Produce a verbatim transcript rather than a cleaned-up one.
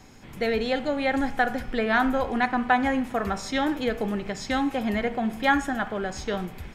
Debería el gobierno estar desplegando una campaña de información y de comunicación que genere confianza en la población